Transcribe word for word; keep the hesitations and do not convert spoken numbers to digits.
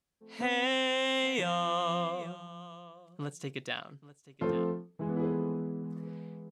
Hey y'all. Let's take it down. Let's take it down.